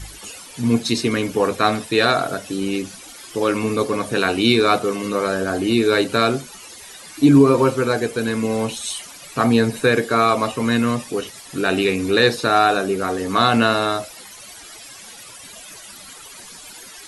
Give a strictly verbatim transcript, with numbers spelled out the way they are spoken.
muchísima importancia. Aquí todo el mundo conoce la liga, todo el mundo habla de la liga y tal. Y luego es verdad que tenemos también cerca, más o menos, pues la liga inglesa, la liga alemana.